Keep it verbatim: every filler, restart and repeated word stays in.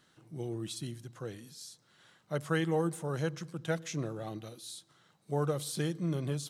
will receive the praise. I pray, Lord, for a hedge of protection around us. Ward off Satan and his